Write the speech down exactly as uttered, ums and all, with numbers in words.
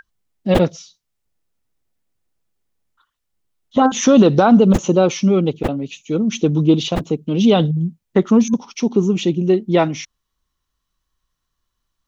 Evet. Yani şöyle ben de mesela şunu örnek vermek istiyorum. İşte bu gelişen teknoloji yani teknoloji çok, çok hızlı bir şekilde yani